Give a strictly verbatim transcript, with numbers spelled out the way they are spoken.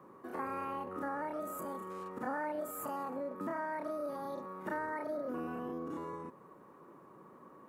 forty-six, forty-seven, forty-eight, forty-nine.